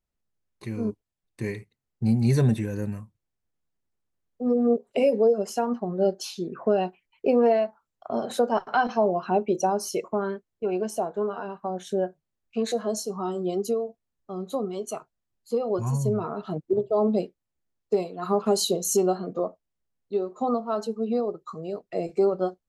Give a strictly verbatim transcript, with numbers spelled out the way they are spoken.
嗯就对你你怎么觉得呢？嗯，诶，我有相同的体会，因为呃，说到爱好，我还比较喜欢有一个小众的爱好是，平时很喜欢研究，嗯，做美甲，所以我自己哦买了很多装备，对，然后还学习了很多，有空的话就会约我的朋友，哎，给我的